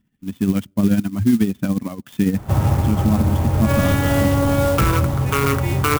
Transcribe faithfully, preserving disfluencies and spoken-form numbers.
niin sillä olisi paljon enemmän hyviä seurauksia. Se olisi varmasti tasa-arvoista.